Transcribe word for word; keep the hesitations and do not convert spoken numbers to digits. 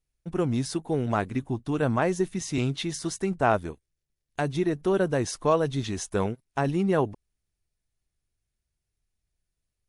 Compromisso com uma agricultura mais eficiente e sustentável. A diretora da Escola de Gestão, Aline Alba,